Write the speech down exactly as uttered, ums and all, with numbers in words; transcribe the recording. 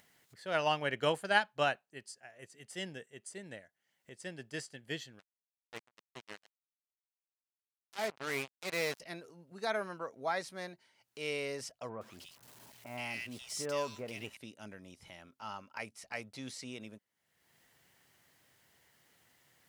We still got a long way to go for that, but it's uh, it's it's in the it's in there. It's in the distant vision. I agree. It is, and we got to remember Wiseman is a rookie, and he's, he's still, still getting, getting his feet underneath him. Um, I I do see, and even